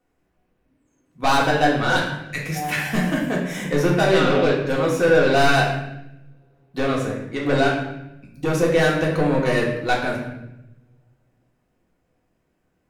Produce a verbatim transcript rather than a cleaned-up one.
Va a tal mal. Es que está... Eso está bien, ¿no? Pues yo no sé, de verdad. Yo no sé. Y en verdad, yo sé que antes como que la can...